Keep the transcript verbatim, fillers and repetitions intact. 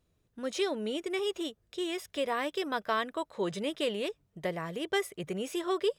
मुझे उम्मीद नहीं थी कि इस किराये के मकान को खोजने के लिए दलाली बस इतनी सी होगी!